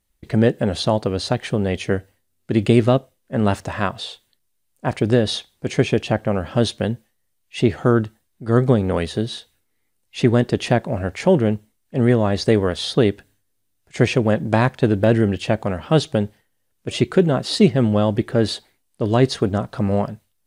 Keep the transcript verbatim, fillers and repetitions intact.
to commit an assault of a sexual nature, but he gave up and left the house. After this, Patricia checked on her husband. She heard gurgling noises. She went to check on her children and realized they were asleep. Patricia went back to the bedroom to check on her husband, but she could not see him well because the lights would not come on.